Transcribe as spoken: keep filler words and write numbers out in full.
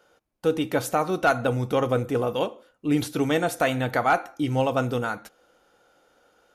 Tot i que està dotat de motor ventilador, l'instrument està inacabat i molt abandonat.